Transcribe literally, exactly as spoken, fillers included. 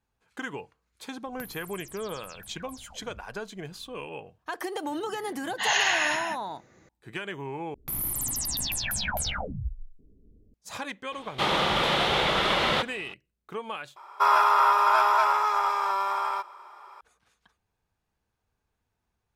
그리고 체지방을 재보니까 지방 수치가 낮아지긴 했어요. 아 근데 몸무게는 늘었잖아요. 그게 아니고 살이 뼈로 간 거야. 근데 그런 맛이